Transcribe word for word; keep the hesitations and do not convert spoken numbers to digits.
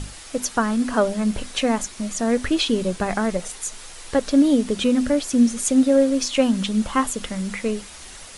Its fine color and picturesqueness are appreciated by artists, but to me the juniper seems a singularly strange and taciturn tree.